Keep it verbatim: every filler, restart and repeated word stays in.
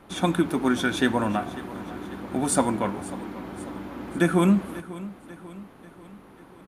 সংক্ষিপ্ত পরিসরে সেই বর্ণনা উপস্থাপন করব। দেখুন